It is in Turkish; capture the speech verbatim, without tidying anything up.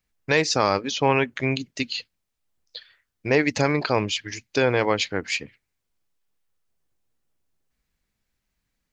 Neyse abi sonra gün gittik. Ne vitamin kalmış vücutta ne başka bir şey.